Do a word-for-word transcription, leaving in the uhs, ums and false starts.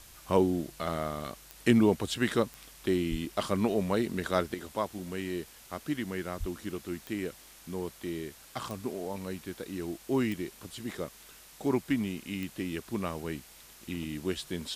hau Inua Pasifika te akano'o mai me kāre te kapapu mai e hapiri mai rātou ki roto i tea no te akano'o anga i te ta i au oire Pasifika koropini i te ia puna wai i Western